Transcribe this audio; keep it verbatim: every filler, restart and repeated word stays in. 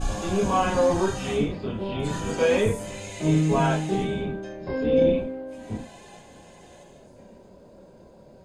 C minor over G, so G's the bass, E flat G, C,